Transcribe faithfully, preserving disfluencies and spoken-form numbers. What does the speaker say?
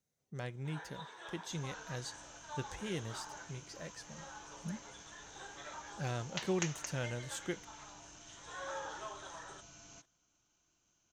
Magneto, pitching it as The Pianist meets X-Men. Um, according to Turner, the script